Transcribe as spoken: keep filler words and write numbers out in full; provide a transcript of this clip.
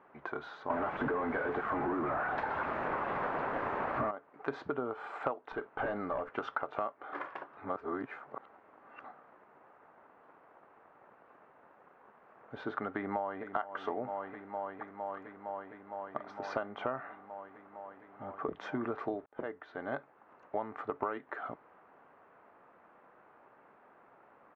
So I'm going to have to go and get a different ruler. Right, this bit of felt tip pen that I've just cut up, this is going to be my axle, that's the centre. I'll put two little pegs in it, one for the brake,